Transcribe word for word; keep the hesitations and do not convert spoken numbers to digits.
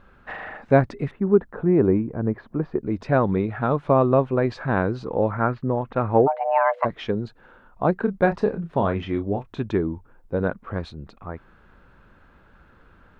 that if you would clearly and explicitly tell me how far Lovelace has or has not a hold on your affections, I could better advise you what to do than at present I